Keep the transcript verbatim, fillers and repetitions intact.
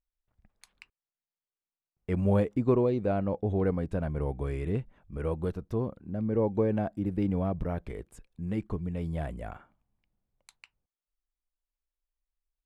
Ĩmwe igũrũ wa ithano ũhũre maita na mĩrongo ĩrĩ, mĩrongo ĩtatũ na mĩrongo ĩna irĩ thĩinĩ wa bracket nĩ ikũmi na inyanya.